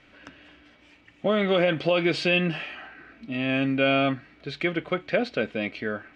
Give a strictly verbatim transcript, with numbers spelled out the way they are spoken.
We're going to go ahead and plug this in and uh, just give it a quick test, I think, here.